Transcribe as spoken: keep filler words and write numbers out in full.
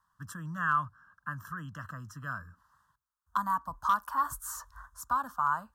between now and three decades ago. On Apple Podcasts, Spotify,